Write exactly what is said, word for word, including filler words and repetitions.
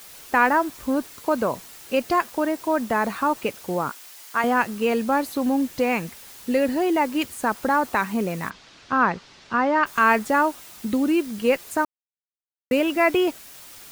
ᱛᱟᱲᱟᱢ ᱯᱷᱟᱹᱫ ᱠᱚᱫᱚ ᱮᱴᱟᱜ ᱠᱚᱨᱮ ᱠᱚ ᱫᱟᱨᱦᱟᱣ ᱠᱮᱫ ᱠᱚᱣᱟ᱾ ᱟᱭᱟᱜ ᱜᱮᱞᱵᱟᱨ ᱥᱩᱢᱩᱝ ᱴᱮᱝᱠ ᱞᱟᱹᱲᱦᱟᱹᱭ ᱞᱟᱹᱜᱤᱫ ᱥᱟᱯᱲᱟᱣ ᱛᱟᱦᱮᱸ ᱞᱮᱱᱟ ᱟᱨ ᱟᱭᱟᱜ ᱟᱨᱡᱟᱣ ᱫᱩᱨᱤᱵᱽ ᱜᱮᱫ ᱥᱟᱣ ᱨᱮᱞ ᱜᱟᱹᱰᱤ